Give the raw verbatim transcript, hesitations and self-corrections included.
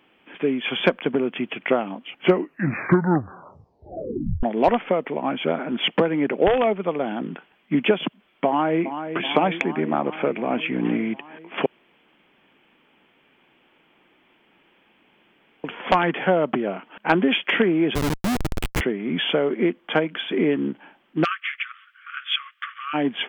the susceptibility to drought. So instead of a lot of fertilizer and spreading it all over the land, you just buy precisely the amount of fertilizer you need for Phydeherbia. And this tree is a tree, so it takes in nitrogen, and so it provides